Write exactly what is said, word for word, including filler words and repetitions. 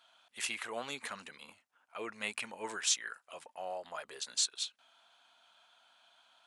If he could only come to me, I would make him overseer of all my businesses.